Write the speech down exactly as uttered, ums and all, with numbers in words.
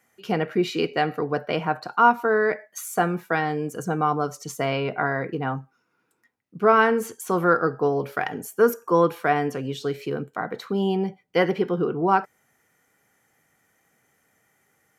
can appreciate them for what they have to offer. Some friends, as my mom loves to say, are, you know, bronze, silver, or gold friends. Those gold friends are usually few and far between. They're the people who would walk